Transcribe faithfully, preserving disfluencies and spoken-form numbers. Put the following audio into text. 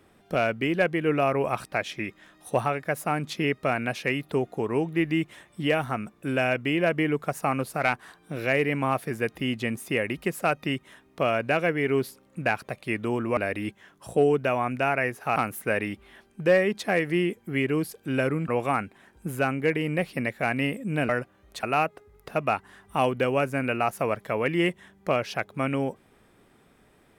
په بیلابیلو لارو اخته شي، خو هغه کسان چې په نشه‌یي توکو روږدي دي یا هم له بیلابیلو کسانو سره غیر محافظتي جنسي اړیکې ساتي په دغه ویروس د اخته کېدو لري، خو دوامداره اظهار لري. د ایچ آی وي ویروس لرونکي ناروغان ځانګړي نښې نښانې نه لري، چلات، تبه او د وزن له لاسه ورکول یې په شکمنو